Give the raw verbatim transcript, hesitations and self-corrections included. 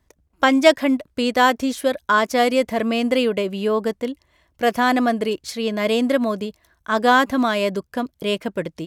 പഞ്ചഖണ്ഡ് പീതാധീശ്വർ ആചാര്യ ധർമേന്ദ്രയുടെ വിയോഗത്തിൽ പ്രധാനമന്ത്രി ശ്രീ നരേന്ദ്ര മോദി അഗാധമായ ദുഃഖം രേഖപ്പെടുത്തി.